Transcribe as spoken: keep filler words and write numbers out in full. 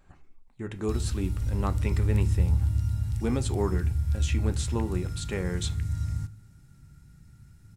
You're to go to sleep and not think of anything, Wemyss ordered as she went slowly upstairs.